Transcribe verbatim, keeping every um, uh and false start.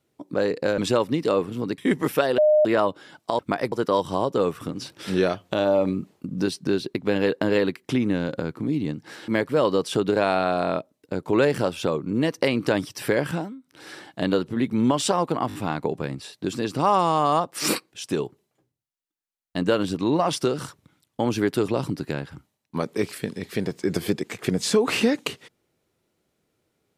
Bij uh, mezelf niet overigens, want ik super veilig materiaal al, maar ik heb altijd al gehad overigens. Ja. Um, dus, dus ik ben re- een redelijk clean uh, comedian. Ik merk wel dat zodra uh, collega's of zo net één tandje te ver gaan en dat het publiek massaal kan afhaken opeens. Dus dan is het ha, pff, stil. En dan is het lastig om ze weer terug lachend te krijgen. Maar ik vind, ik vind, het, ik vind, ik vind het zo gek.